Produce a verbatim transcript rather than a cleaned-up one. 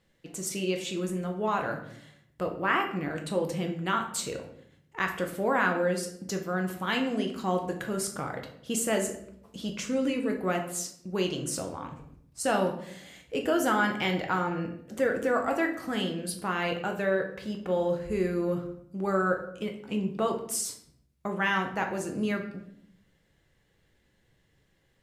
to see if she was in the water, but Wagner told him not to. After four hours, DeVerne finally called the Coast Guard. He says he truly regrets waiting so long. So it goes on, and um, there there are other claims by other people who were in, in boats around that was near